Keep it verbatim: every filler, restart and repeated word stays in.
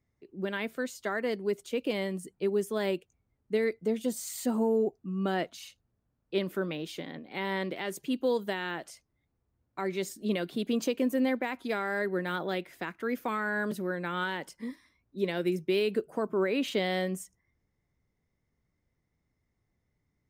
when I first started with chickens, it was like there there's just so much information. And as people that are just, you know, keeping chickens in their backyard, we're not like factory farms, we're not, you know, these big corporations.